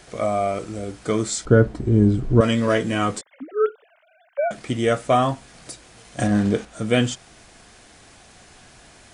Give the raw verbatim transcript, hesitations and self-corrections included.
Uh, the Ghost script is running right now to P D F file, and eventually